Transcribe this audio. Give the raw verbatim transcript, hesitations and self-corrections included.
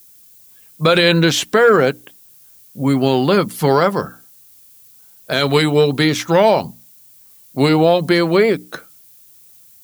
But in the Spirit, we will live forever, and we will be strong. We won't be weak.